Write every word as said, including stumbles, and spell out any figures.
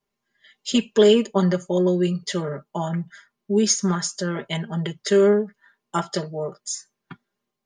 He played on the following tour, on "Wishmaster" and on the tour afterwards.